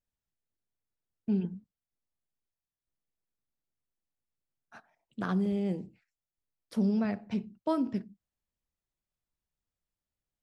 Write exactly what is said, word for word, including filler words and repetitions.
음. 나는 정말 백 번, 백,